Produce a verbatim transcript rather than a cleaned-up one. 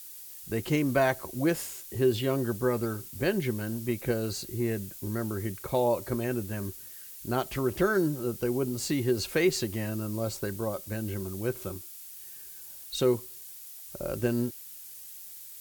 They came back with his younger brother Benjamin because he had, remember, he'd call, commanded them not to return, that they wouldn't see his face again unless they brought Benjamin with them. So uh, then